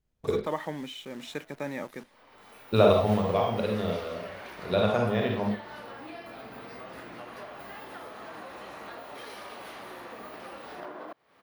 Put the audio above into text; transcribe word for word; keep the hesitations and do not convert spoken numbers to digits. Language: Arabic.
دول تبعهم، مش مش شركة تانية او كده؟ لا لا، هم تبعهم، لان اللي انا فاهمه يعني ان هم.